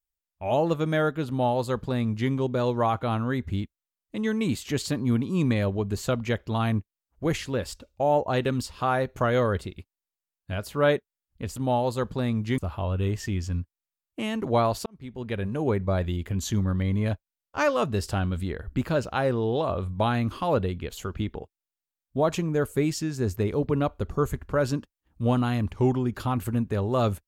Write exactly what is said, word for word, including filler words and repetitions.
All of America's malls are playing Jingle Bell Rock on repeat, and your niece just sent you an email with the subject line, "Wish list, all items high priority." That's right, its malls are playing Jingle the holiday season. And while some people get annoyed by the consumer mania, I love this time of year because I love buying holiday gifts for people. Watching their faces as they open up the perfect present, one I am totally confident they'll love,